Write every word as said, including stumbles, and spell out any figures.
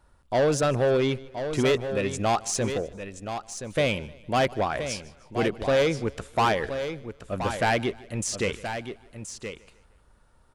All is unholy to it that is not simple. Fain, likewise, would it play with the fire of the faggot and stake.